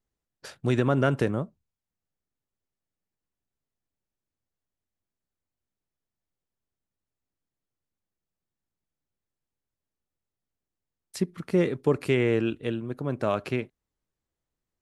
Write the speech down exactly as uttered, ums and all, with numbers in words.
Muy demandante, ¿no? Sí, porque, porque él, él me comentaba que